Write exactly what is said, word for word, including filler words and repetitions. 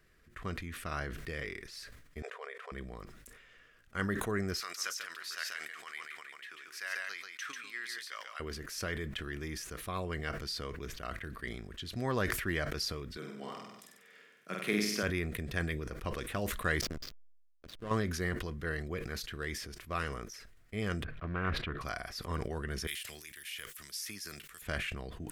twenty-five days in twenty twenty-one. I'm recording this on September second, twenty twenty-two. Exactly two years ago, I was excited to release the following episode with Doctor Green, which is more like three episodes in one. A case study in contending with a public health crisis, a strong example of bearing witness to racist violence, and a masterclass on organizational leadership from a seasoned professional who